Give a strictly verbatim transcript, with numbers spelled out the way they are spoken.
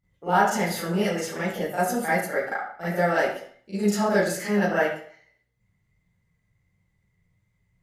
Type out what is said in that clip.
a lot of times for me, at least for my kids, that's when fights break out. Like they're like, you can tell they're just kind of like,